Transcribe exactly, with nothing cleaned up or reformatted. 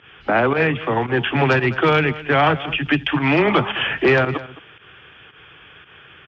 Bah ouais, il faut emmener tout le monde à l'école, et cetera, s'occuper de tout le monde. Et euh,